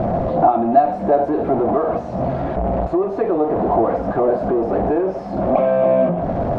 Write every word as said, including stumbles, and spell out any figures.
Um, and that's, that's it for the verse. So let's take a look at the chorus. The chorus goes like this.